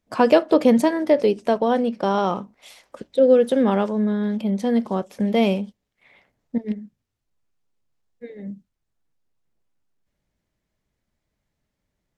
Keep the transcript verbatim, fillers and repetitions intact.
가격도 괜찮은 데도 있다고 하니까 그쪽으로 좀 알아보면 괜찮을 것 같은데. 음, 음,